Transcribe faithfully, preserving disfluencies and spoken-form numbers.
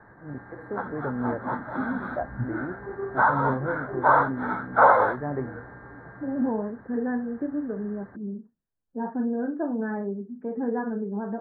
tiếp xúc với đồng nghiệp, thậm chí bạn để là còn nhiều hơn thời gian với gia đình. Đúng rồi, thời gian tiếp xúc đồng nghiệp là phần lớn trong ngày, cái thời gian mà mình hoạt động